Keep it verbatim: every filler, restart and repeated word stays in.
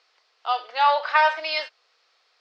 Oh, no, Kyle's gonna use